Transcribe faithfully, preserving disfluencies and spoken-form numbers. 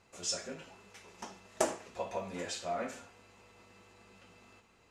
for second, pop on the S five,